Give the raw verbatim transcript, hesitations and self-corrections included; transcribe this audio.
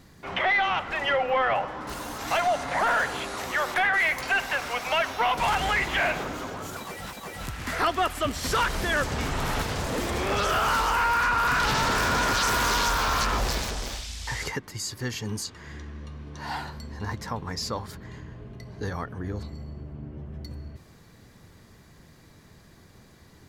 Chaos in your world! I will purge your very existence with my Robot Legion! How about some shock therapy? I get these visions, and I tell myself they aren't real.